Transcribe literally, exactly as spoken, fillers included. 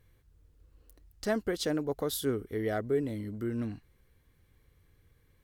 Temperature no bɔkɔ soro ewiaber na enwibir no mu.